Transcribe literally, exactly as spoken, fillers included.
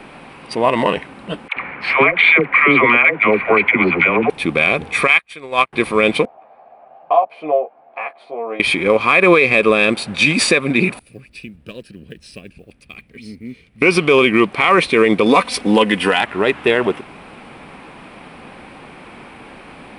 It's a lot of money. Select shift cruise-o-matic, no force two is available. Too bad. Traction lock differential. Optional axle ratio. Hideaway headlamps. G seventy-eight fourteen belted white sidewall tires. Mm-hmm. Visibility group. Power steering. Deluxe luggage rack right there with